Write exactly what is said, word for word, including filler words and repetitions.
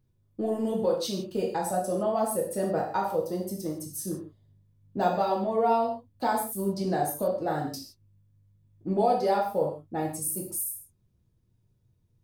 nwụrụ n'ụbọchị nke asatọ n'ọnwa Septemba afọ twenty twenty-two na Balmoral Castle dị na Scotland mgbe ọ dị afọ ninety-six.